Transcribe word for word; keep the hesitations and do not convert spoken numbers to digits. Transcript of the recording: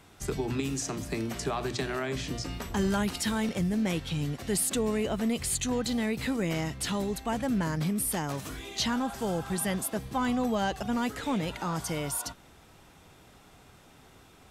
that will mean something to other generations. A lifetime in the making, the story of an extraordinary career told by the man himself. Channel four presents the final work of an iconic artist.